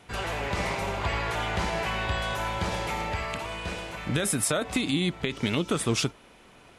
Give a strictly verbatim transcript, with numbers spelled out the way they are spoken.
deset sati i pet minuta slušate